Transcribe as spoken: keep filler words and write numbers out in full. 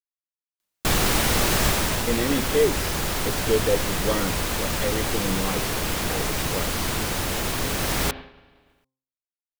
In any case, it's good that you've learned that everything in life has its place.